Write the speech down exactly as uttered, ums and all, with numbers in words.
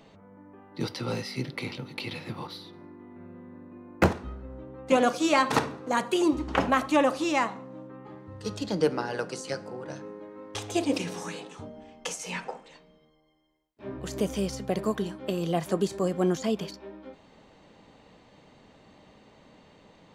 Dios te va a decir qué es lo que quieres de vos. Teología, latín, más teología. ¿Qué tiene de malo que sea cura? ¿Qué tiene de bueno que sea cura? Usted es Bergoglio, el arzobispo de Buenos Aires.